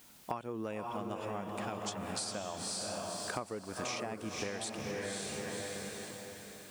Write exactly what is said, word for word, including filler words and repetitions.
Otto lay upon the hard couch in his cell, covered with a shaggy bearskin.